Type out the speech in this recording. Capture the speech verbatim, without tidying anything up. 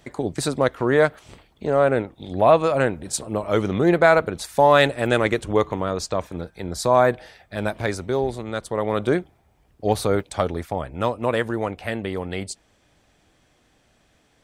Cool, this is my career. You know, I don't love it. I don't. It's I'm not over the moon about it, but it's fine. And then I get to work on my other stuff in the in the side, and that pays the bills, and that's what I want to do. Also, totally fine. Not not everyone can be or needs